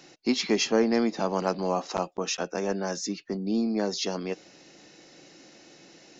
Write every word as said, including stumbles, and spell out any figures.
هیچ کشوری نمیتواند موفق باشد اگر نزدیک به نیمی از جمعیت